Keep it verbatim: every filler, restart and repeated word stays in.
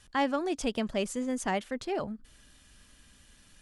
I've only taken places inside for two.